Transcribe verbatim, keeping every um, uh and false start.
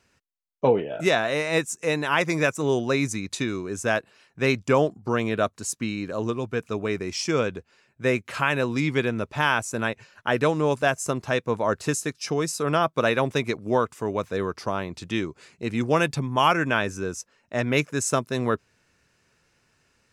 Oh, yeah. Yeah, it's and I think that's a little lazy, too, is that they don't bring it up to speed a little bit the way they should. They kind of leave it in the past, and I, I don't know if that's some type of artistic choice or not, but I don't think it worked for what they were trying to do. If you wanted to modernize this and make this something where